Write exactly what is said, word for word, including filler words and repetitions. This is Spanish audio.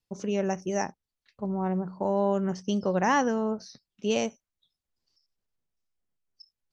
frío en la ciudad, como a lo mejor unos cinco grados, diez.